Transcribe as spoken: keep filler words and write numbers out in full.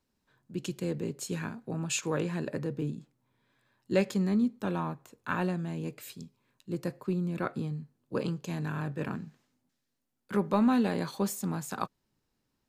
بكتاباتها ومشروعها الأدبي، لكنني اطلعت على ما يكفي لتكوين رأي وإن كان عابراً. ربما لا يخص ما سأقول